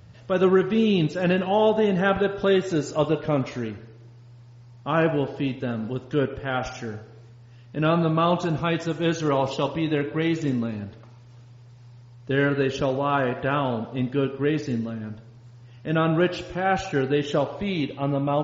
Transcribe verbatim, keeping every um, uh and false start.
by the ravines, and in all the inhabited places of the country. I will feed them with good pasture, and on the mountain heights of Israel shall be their grazing land. There they shall lie down in good grazing land, and on rich pasture they shall feed on the mountain.